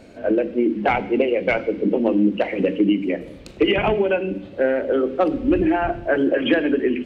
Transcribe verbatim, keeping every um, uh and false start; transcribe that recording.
التي دعت اليها بعثه الامم المتحده في ليبيا. هي اولا القصد منها الجانب الالكتروني.